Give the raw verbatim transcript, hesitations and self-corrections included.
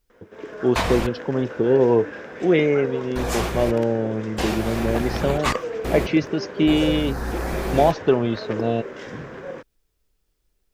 Os que a gente comentou, o Eminem, Post Malone, David Guetta, são artistas que mostram isso, né?